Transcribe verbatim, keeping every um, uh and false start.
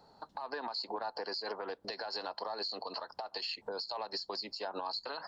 Avem asigurate rezervele de gaze naturale, sunt contractate și stau la dispoziția noastră.